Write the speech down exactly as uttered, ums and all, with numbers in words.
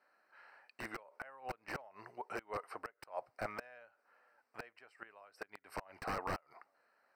You've got Errol and John, who work for Bricktop, and they're, they've just realised they need to find Tyrone.